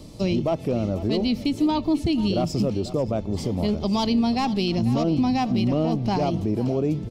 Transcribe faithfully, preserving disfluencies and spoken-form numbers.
Foi. Que bacana, viu? Foi difícil, mas eu consegui. Graças a Deus. Qual bairro que você mora? Eu, eu moro em Mangabeira, Man- só em Mangabeira, Mangabeira, Mangabeira, morei